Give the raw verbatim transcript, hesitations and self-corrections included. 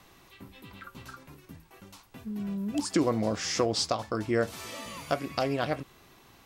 Let's do one more showstopper here. I, I mean, I haven't